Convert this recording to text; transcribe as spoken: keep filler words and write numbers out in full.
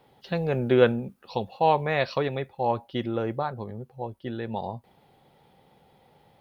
แค่เงินเดือนของพ่อแม่เขายังไม่พอกินเลยบ้านผมยังไม่พอกินเลยหมอ